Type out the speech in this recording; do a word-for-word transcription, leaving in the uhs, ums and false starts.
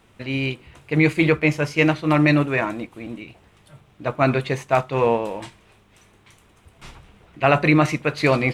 lì, che mio figlio pensa a Siena sono almeno due anni, quindi da quando c'è stato, dalla prima situazione